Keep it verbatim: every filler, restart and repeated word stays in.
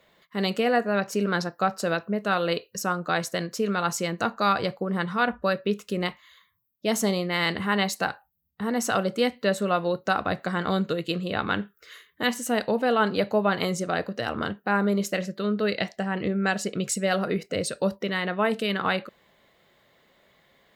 Hänen keltävät silmänsä katsoivat metallisankaisten silmälasien takaa, ja kun hän harppoi pitkine jäsenineen, hänestä, hänessä oli tiettyä sulavuutta, vaikka hän ontuikin hieman. Hänestä sai ovelan ja kovan ensivaikutelman. Pääministeristä tuntui, että hän ymmärsi, miksi velhoyhteisö otti näinä vaikeina aikoina